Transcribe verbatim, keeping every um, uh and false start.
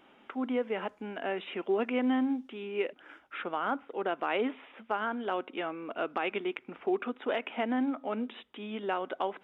Studie. Wir hatten äh, Chirurginnen, die schwarz oder weiß waren, laut ihrem äh, beigelegten Foto zu erkennen und die laut Aufzeichnung